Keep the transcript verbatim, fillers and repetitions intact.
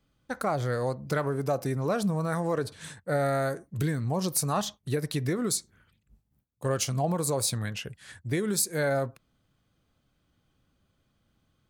Я каже, от треба віддати їй належно, вона говорить, е, блін, може це наш? Я такий дивлюсь, коротше, номер зовсім інший. Дивлюсь, е,